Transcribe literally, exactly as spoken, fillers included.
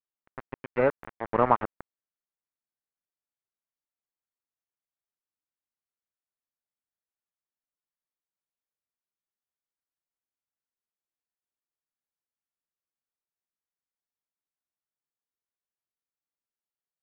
مباراة مع